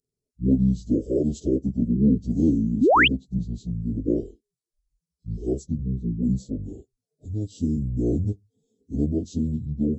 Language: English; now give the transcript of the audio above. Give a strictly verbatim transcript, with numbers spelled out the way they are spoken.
What is the hottest topic of the world today is how much business are you going to buy? You have to move away from that. I'm not saying none, and I'm not saying that you don't